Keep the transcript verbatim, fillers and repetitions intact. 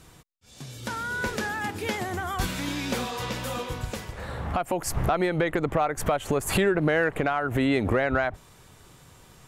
Hi folks, I'm Ian Baker, the product specialist here at American R V in Grand Rapids.